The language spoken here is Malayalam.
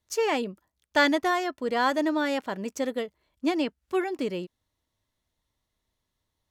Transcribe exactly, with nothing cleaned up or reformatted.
തീർച്ചയായും! തനതായ പുരാതനമായ ഫർണിച്ചറുകൾ ഞാൻ എപ്പോഴും തിരയും.